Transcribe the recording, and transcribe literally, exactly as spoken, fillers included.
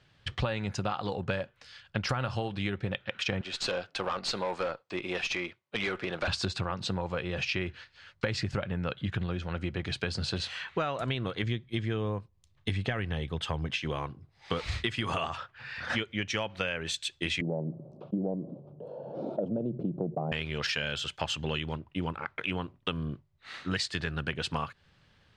playing into that a little bit and trying to hold the European exchanges to, to ransom over the E S G, European investors to ransom over E S G, basically threatening that you can lose one of your biggest businesses. Well, I mean, look, if you if you're if you're Gary Nagle, Tom, which you aren't, but if you are, your your job there is to, is you want you want as many people buying your shares as possible, or you want you want you want them listed in the biggest market